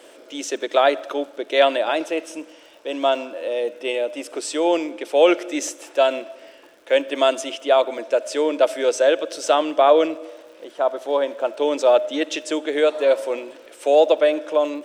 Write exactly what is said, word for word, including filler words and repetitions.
diese Begleitgruppe gerne einsetzen. Wenn man äh, der Diskussion gefolgt ist, dann könnte man sich die Argumentation dafür selber zusammenbauen. Ich habe vorhin Kantonsrat Dietschi zugehört, der von Vorderbänklern